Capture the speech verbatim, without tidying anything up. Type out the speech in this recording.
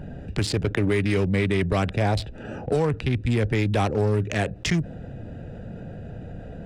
Pacifica Radio Mayday broadcast, or K P F A dot org at two